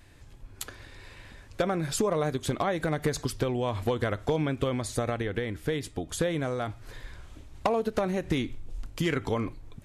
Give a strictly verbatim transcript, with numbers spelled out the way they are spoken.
Tämän suoran lähetyksen aikana keskustelua voi käydä kommentoimassa Radio Dayn Facebook-seinällä. Aloitetaan heti kirkon